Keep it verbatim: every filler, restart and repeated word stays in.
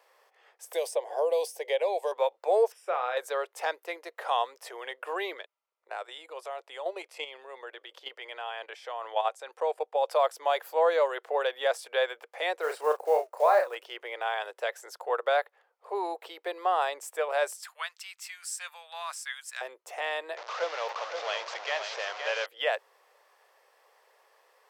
Still some hurdles to get over, but both sides are attempting to come to an agreement. Now, the Eagles aren't the only team rumored to be keeping an eye on Deshaun Watson. Pro Football Talk's Mike Florio reported yesterday that the Panthers were, quote, quietly keeping an eye on the Texans quarterback, who, keep in mind, still has twenty-two civil lawsuits and ten criminal complaints against him that have yet